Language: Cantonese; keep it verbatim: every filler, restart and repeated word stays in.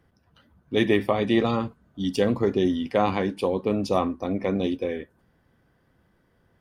你哋快啲啦!姨丈佢哋而家喺佐敦站等緊你哋